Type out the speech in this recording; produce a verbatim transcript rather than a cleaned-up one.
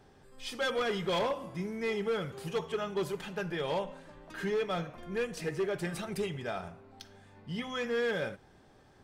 씨발 뭐야 이거? 닉네임은 부적절한 것으로 판단되어 그에 맞는 제재가 된 상태입니다. 이후에는